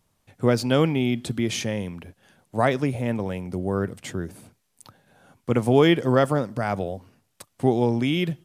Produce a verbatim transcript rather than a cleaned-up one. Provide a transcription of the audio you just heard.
who has no need to be ashamed, rightly handling the word of truth. But avoid irreverent babble, for it will lead